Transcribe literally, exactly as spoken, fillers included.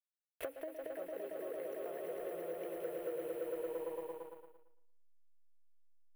Sometimes the company goes